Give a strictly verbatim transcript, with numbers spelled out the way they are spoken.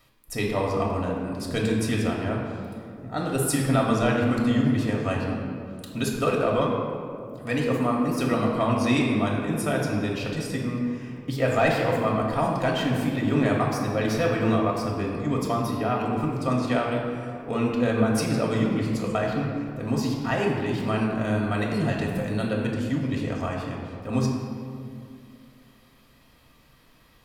zehntausend Abonnenten. Das könnte ein Ziel sein, ja. Ein anderes Ziel kann aber sein, ich möchte Jugendliche erreichen. Und das bedeutet aber, wenn ich auf meinem Instagram-Account sehe, in meinen Insights und den Statistiken, ich erreiche auf meinem Account ganz schön viele junge Erwachsene, weil ich selber junger Erwachsener bin, über zwanzig Jahre, über fünfundzwanzig Jahre, und äh, mein Ziel ist aber, Jugendliche zu erreichen, dann muss ich eigentlich mein, äh, meine Inhalte verändern, damit ich Jugendliche erreiche. Da muss